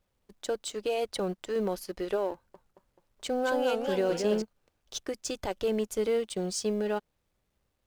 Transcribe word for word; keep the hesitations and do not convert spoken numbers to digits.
조축의 전투 모습으로 중앙에 그려진 기쿠지 다케미츠를 중심으로